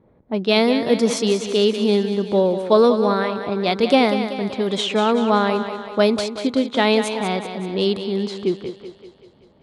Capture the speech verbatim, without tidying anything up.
Again Odysseus gave him the bowl full of wine, and yet again, until the strong wine went to the giant's head and made him stupid.